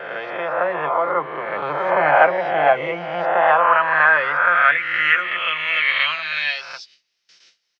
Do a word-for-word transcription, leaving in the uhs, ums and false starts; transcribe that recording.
Estoy de cuatro puntos. Yo tengo que dejarme si había visto ya alguna moneda de estas, ¿vale? Quiero que todo el mundo que vea una moneda de estas